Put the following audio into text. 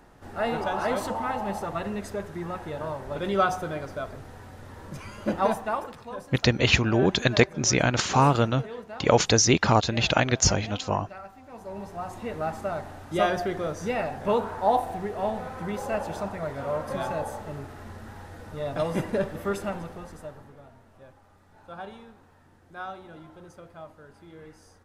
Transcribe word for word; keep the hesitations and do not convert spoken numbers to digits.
I I surprised myself. I didn't expect to be lucky at all. Like, but then you lost to Megas Falcon. Mit dem Echolot entdeckten sie eine Fahrrinne, die auf der Seekarte nicht eingezeichnet war. Yeah, it was pretty close. Yeah, both all three all three sets or something like that, all two yeah. sets, and yeah, that was the first time was the closest I've ever gotten. Yeah. So how do you now? You know, you've been in SoCal for two years.